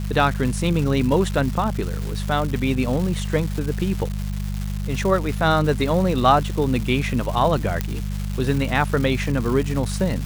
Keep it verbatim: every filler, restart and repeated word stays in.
The doctrine seemingly most unpopular was found to be the only strength of the people. In short, we found that the only logical negation of oligarchy was in the affirmation of original sin.